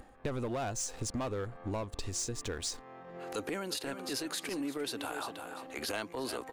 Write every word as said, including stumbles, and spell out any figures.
Nevertheless, his mother loved his sisters. The Berenstain Step is extremely versatile. Examples of